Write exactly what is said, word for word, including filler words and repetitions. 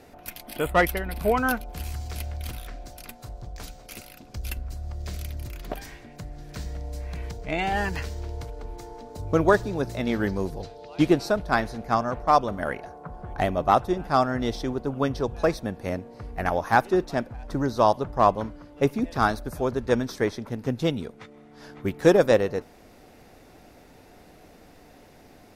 Just right there in the corner. And when working with any removal, you can sometimes encounter a problem area. I am about to encounter an issue with the windshield placement pin, and I will have to attempt to resolve the problem a few times before the demonstration can continue. We could have edited